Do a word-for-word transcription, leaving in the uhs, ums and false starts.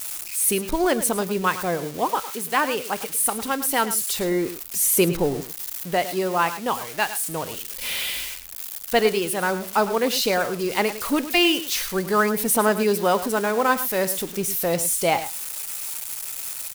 simple, and some of you might go, what? Is that it? Like, it sometimes sounds too simple that you're like, no, that's not it. But it is, and I, I want to share it with you. And it could be triggering for some of you as well, because I know when I first took this first step,